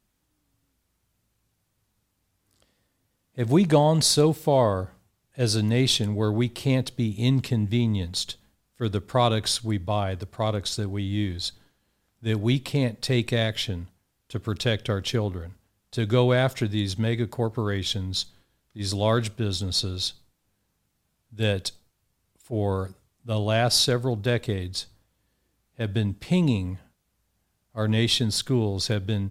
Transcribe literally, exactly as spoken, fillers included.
Have we gone so far as a nation where we can't be inconvenienced for the products we buy, the products that we use, that we can't take action to protect our children, to go after these mega corporations, these large businesses that for the last several decades have been pinging our nation's schools, have been